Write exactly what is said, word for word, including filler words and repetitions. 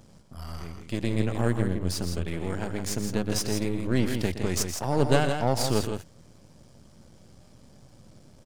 uh, getting in an argument with somebody, or having some devastating grief take place. All of that also